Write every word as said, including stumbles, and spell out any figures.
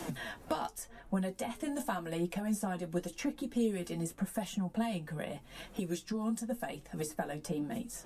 But when a death in the family coincided with a tricky period in his professional playing career, he was drawn to the faith of his fellow teammates.